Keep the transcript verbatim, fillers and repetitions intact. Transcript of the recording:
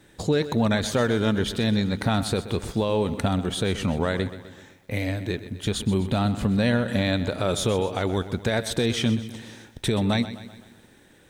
click when I started understanding the concept of flow and conversational writing, and it just moved on from there. And uh, so I worked at that station till night